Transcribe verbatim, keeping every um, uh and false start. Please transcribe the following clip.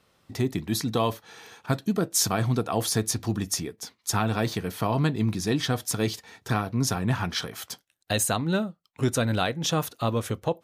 in Düsseldorf hat über zweihundert Aufsätze publiziert. Zahlreiche Reformen im Gesellschaftsrecht tragen seine Handschrift. Als Sammler rührt seine Leidenschaft aber für Pop,